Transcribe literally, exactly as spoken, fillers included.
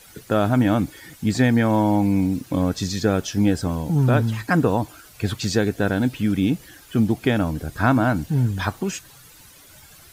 하면 이재명 어, 지지자 중에서가 음. 약간 더 계속 지지하겠다라는 비율이 좀 높게 나옵니다. 다만 음. 바꿀 수